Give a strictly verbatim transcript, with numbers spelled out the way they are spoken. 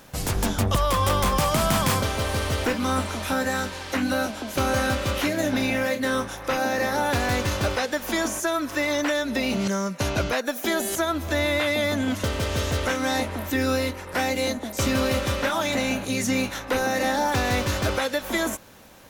Oh, rip my heart out in the fallout, killing me right now. But I, I'd rather feel something than be numb. I'd rather feel something. Run right through it, right into it. No, it ain't easy, but I, I'd rather feel